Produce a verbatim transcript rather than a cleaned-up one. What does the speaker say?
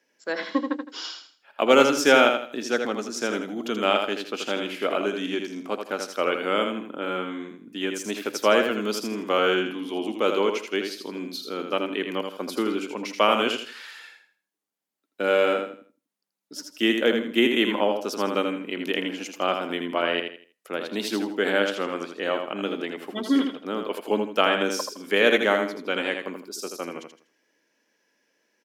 Aber das ist ja, ich sag mal, das ist ja eine gute Nachricht wahrscheinlich für alle, die hier diesen Podcast gerade hören, ähm, die jetzt nicht verzweifeln müssen, weil du so super Deutsch sprichst und äh, dann eben noch Französisch und Spanisch. Äh, es geht, geht eben auch, dass man dann eben die englische Sprache nebenbei vielleicht nicht so gut beherrscht, weil man sich eher auf andere Dinge fokussiert hat. Ne? Und aufgrund deines Werdegangs und deiner Herkunft ist das dann